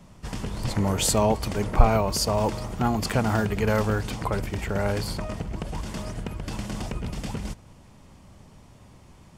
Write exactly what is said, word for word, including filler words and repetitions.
Some more salt, a big pile of salt. That one's kind of hard to get over. It took quite a few tries.